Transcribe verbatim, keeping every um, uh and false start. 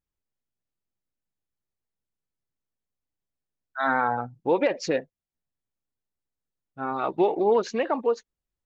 हाँ वो भी अच्छे हैं। हाँ वो वो उसने कंपोज